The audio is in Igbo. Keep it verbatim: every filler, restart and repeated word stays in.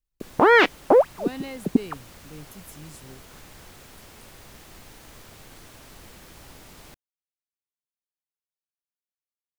Wednesday bụ etiti izu ụka.